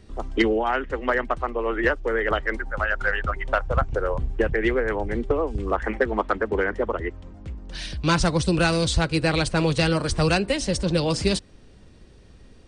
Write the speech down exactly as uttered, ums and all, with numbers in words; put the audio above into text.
Igual, según vayan pasando los días, puede que la gente se vaya atreviendo a quitárselas, pero ya te digo que de momento la gente con bastante prudencia por aquí. Más acostumbrados a quitarla estamos ya en los restaurantes, estos negocios